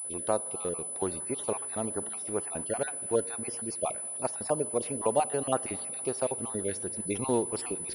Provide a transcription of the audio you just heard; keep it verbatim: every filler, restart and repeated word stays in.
rezultat pozitiv sau la dinamică pozitivă financiară, vor trebui să dispară. Asta înseamnă că vor fi înglobate în alte institute sau în universități. Deci nu o să